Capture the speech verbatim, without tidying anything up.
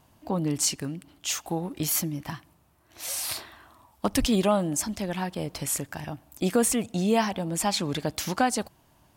권을 지금 주고 있습니다. 어떻게 이런 선택을 하게 됐을까요? 이것을 이해하려면 사실 우리가 두 가지